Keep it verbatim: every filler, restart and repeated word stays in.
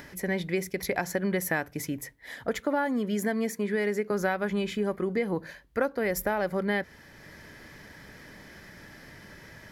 více než dvě stě sedmdesát tři tisíc. Očkování významně snižuje riziko závažnějšího průběhu, proto je stále vhodné